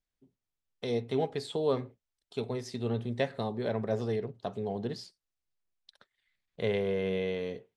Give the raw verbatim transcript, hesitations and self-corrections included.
É, tem uma pessoa que eu conheci durante o intercâmbio, era um brasileiro, estava em Londres. É,